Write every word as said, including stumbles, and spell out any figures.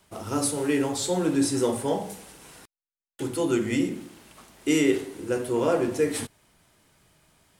rassembler l'ensemble de ses enfants autour de lui, et la Torah, le texte